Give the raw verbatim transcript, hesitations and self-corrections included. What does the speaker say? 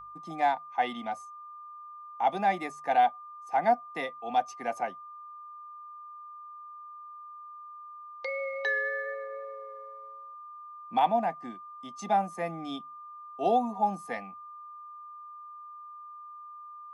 気が入ります。危ないですから下がってお待ちください。まもなくいちばん線に奥羽本線、